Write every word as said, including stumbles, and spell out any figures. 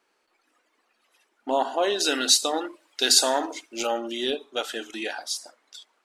ماه‌های زمستان دسامبر، ژانویه و فوریه هستند.